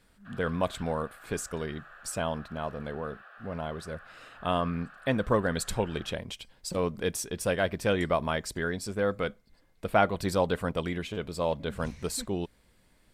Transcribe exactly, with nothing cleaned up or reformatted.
they're much more fiscally sound now than they were when I was there. Um, and the program has totally changed. So it's it's like I could tell you about my experiences there, but the faculty is all different. The leadership is all different. The school